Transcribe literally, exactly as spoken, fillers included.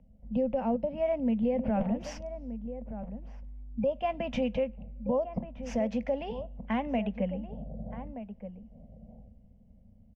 Due to outer ear and mid ear problems, they can be treated both surgically and medically.